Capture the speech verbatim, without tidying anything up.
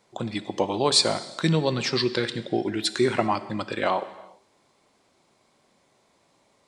Конвіку повелося, кинуло на чужу техніку людський громадний матеріал.